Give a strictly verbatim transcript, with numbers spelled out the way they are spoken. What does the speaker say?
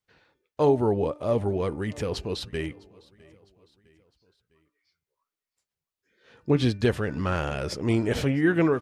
over what over what retail's supposed to be, which is different in my eyes. I mean, if you're going to